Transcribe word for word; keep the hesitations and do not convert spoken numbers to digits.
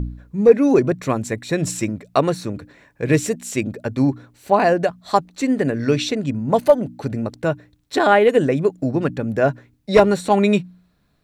ꯃꯔꯨꯑꯣꯏꯕ ꯇ꯭ꯔꯥꯟꯖꯦꯛꯁꯟꯁꯤꯡ ꯑꯃꯁꯨꯡ ꯔꯁꯤꯠꯁꯤꯡ ꯑꯗꯨ ꯐꯥꯏꯜꯗ ꯍꯥꯞꯆꯤꯟꯗꯅ ꯂꯣꯏꯁꯪꯒꯤ ꯃꯐꯝ ꯈꯨꯗꯤꯡꯃꯛꯇ ꯆꯥꯏꯔꯒ ꯂꯩꯕ ꯎꯕ ꯃꯇꯝꯗ ꯌꯥꯝꯅ ꯁꯥꯎꯅꯤꯡꯉꯤ꯫